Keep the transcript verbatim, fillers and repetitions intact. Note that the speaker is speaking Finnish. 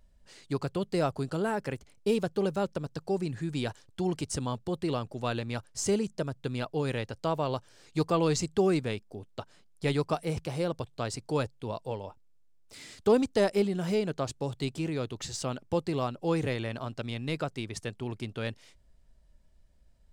joka toteaa, kuinka lääkärit eivät ole välttämättä kovin hyviä tulkitsemaan potilaan kuvailemia selittämättömiä oireita tavalla, joka loisi toiveikkuutta ja joka ehkä helpottaisi koettua oloa. Toimittaja Elina Heino taas pohtii kirjoituksessaan potilaan oireilleen antamien negatiivisten tulkintojen